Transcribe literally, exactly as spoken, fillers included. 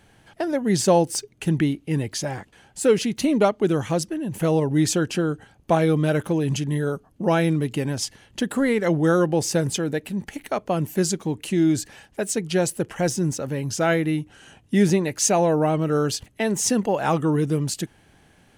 and the results can be inexact. So she teamed up with her husband and fellow researcher, biomedical engineer Ryan McGinnis, to create a wearable sensor that can pick up on physical cues that suggest the presence of anxiety, using accelerometers and simple algorithms to